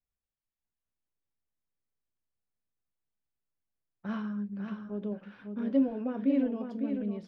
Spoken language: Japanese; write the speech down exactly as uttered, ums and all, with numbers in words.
ああ、なるほど。あ、でも、まあ、ビールのおつまみに